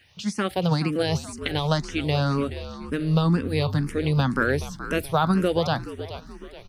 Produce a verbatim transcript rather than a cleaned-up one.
Put yourself on the waiting list, and I'll let you know the moment we open for new members. That's robin goebel dot com.